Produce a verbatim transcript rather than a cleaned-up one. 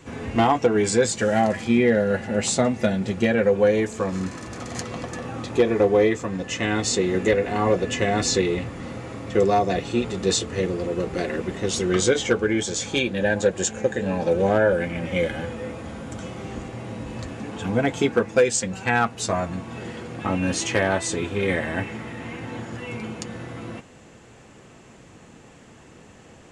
mount the resistor out here or something to get it away from to get it away from the chassis, or get it out of the chassis, to allow that heat to dissipate a little bit better, because the resistor produces heat and it ends up just cooking all the wiring in here. So I'm going to keep replacing caps on on this chassis here.